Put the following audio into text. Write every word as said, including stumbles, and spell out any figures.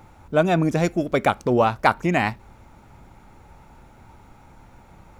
แล้วไงมึงจะให้กูไปกักตัวกักที่ไหน